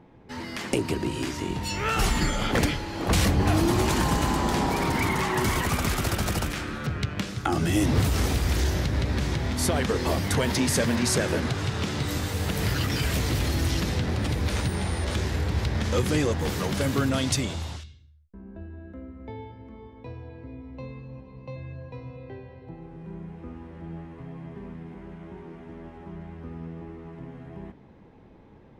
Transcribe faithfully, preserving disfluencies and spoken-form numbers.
Ain't gonna be easy. I'm in. Cyberpunk twenty seventy-seven. Available November nineteenth.